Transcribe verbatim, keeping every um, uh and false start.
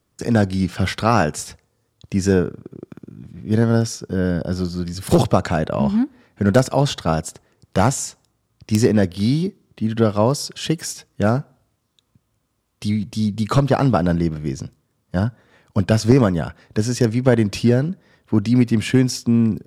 Lebensenergie verstrahlst, diese, wie nennen wir das, äh, also so diese Fruchtbarkeit auch, mhm. wenn du das ausstrahlst, das, diese Energie, die du da rausschickst, ja, die, die, die kommt ja an bei anderen Lebewesen, ja, und das will man ja. Das ist ja wie bei den Tieren, wo die mit dem schönsten